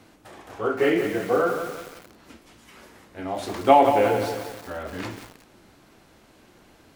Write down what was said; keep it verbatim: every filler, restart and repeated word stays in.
bird cage, you got bird. And also the dog bed is around here.